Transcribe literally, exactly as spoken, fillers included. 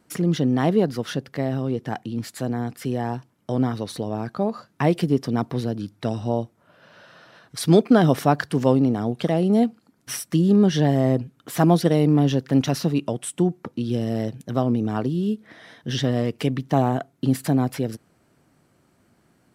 Myslím, že najviac zo všetkého je tá inscenácia o nás, o Slovákoch, aj keď je to na pozadí toho smutného faktu vojny na Ukrajine, s tým, že samozrejme, že ten časový odstup je veľmi malý, že keby tá inscenácia